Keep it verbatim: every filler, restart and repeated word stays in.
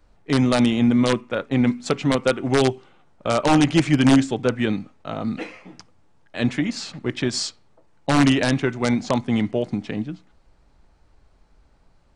in Lenny in the mode that in the, such a mode that it will uh, only give you the news.debian um, entries, which is only entered when something important changes.